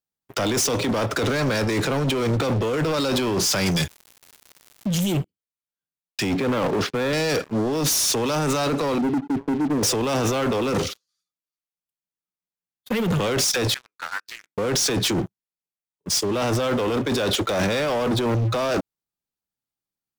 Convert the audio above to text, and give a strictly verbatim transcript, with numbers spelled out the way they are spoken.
इकतालीस सौ की बात कर रहे हैं, मैं देख रहा हूँ जो इनका बर्ड वाला जो साइन है जी, ठीक है ना, उसमें वो सोलह हजार का ऑलरेडी सोलह हजार dollar bird statue bird statue सोलह हजार डॉलर पे जा चुका है। और जो उनका